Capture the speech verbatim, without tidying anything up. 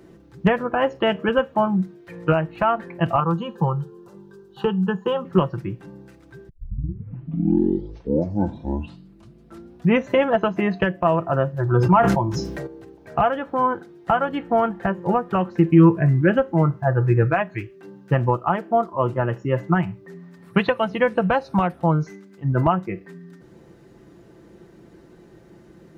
They advertised that Razer phone like Shark and R O G phone shared the same philosophy. These same S O Cs that power other regular smartphones. R O G phone, R O G phone has overclocked C P U and Razer phone has a bigger battery than both iPhone or Galaxy S nine, which are considered the best smartphones in the market.